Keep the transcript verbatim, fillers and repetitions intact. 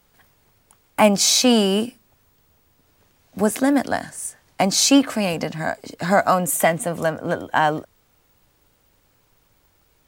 And she was limitless. And she created her, her own sense of lim- uh,